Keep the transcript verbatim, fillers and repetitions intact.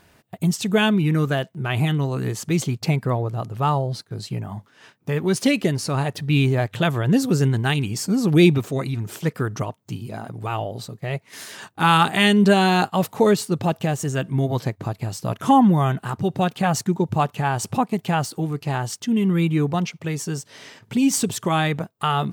Instagram, you know that my handle is basically Tank Girl without the vowels because, you know, it was taken, so I had to be uh, clever. And this was in the nineties, so this is way before even Flickr dropped the uh, vowels, okay? Uh, and, uh, of course, the podcast is at mobile tech podcast dot com. We're on Apple Podcasts, Google Podcasts, Pocket Cast, Overcast, TuneIn Radio, a bunch of places. Please subscribe. Um,